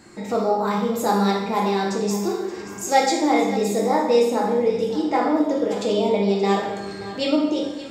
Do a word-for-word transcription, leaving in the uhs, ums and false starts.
తత్వము అహింసా మార్గాన్ని ఆచరిస్తూ స్వచ్ఛ భారత్ దిశగా దేశ అభివృద్ధికి తమ వంతు కృషి చేయాలని అన్నారు. విముక్తి